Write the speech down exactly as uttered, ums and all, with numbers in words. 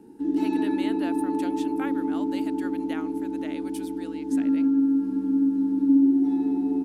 Peg and Amanda from Junction Fiber Mill, they had driven down for the day, which was really exciting.